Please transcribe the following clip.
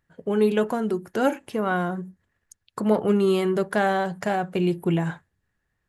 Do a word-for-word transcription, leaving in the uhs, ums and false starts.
un hilo conductor que va como uniendo cada, cada película.